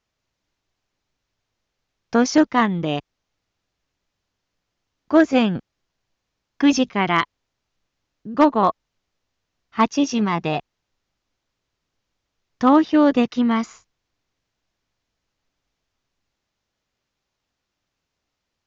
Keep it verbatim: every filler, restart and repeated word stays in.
図書館で午前くじから午後はちじまで投票できます。